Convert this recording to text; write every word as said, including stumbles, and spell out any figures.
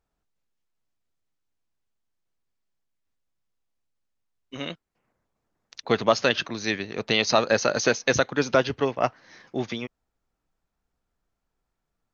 Uhum. Curto bastante, inclusive. Eu tenho essa, essa, essa, essa curiosidade de provar o vinho.